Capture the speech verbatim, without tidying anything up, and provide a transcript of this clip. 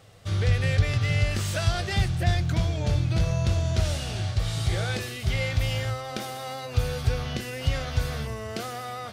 Benemedi saadetten kovundum, gölgemi aldım yanıma.